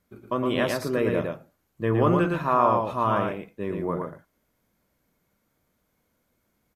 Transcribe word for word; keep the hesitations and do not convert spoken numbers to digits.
on the escalator, they wondered how high they were.